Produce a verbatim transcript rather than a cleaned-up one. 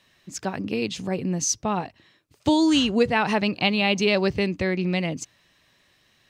It's got engaged right in this spot, fully without having any idea within thirty minutes.